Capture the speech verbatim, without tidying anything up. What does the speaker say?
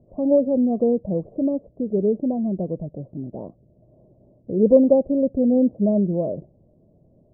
상호 협력을 더욱 심화시키기를 희망한다고 밝혔습니다. 일본과 필리핀은 지난 유월